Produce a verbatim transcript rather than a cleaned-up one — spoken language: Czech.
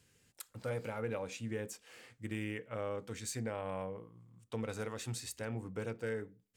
To je právě další věc, kdy to, že si na tom rezervačním systému vyberete